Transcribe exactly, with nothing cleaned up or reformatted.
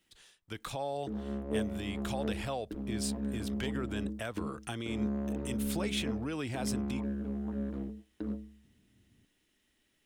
The call and the call to help is is bigger than ever. I mean, inflation really hasn't de-